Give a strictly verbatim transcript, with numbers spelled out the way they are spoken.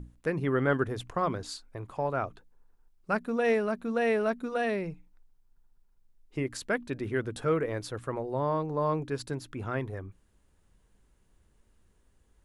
Then he remembered his promise and called out, "Laculay, laculay, laculay!" He expected to hear the toad answer from a long, long distance behind him.